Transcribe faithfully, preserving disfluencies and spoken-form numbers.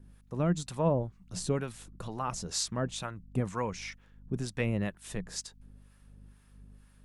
The largest of all, a sort of colossus, marched on Gavroche with his bayonet fixed.